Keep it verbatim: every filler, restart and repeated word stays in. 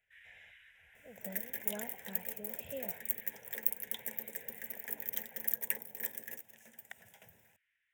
Then why are you here?